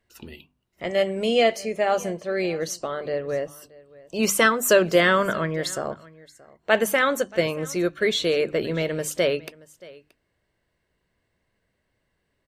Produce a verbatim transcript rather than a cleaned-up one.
with me. And then Mia two thousand three responded with, "You sound so down on yourself. By the sounds of things, you appreciate that you made a mistake."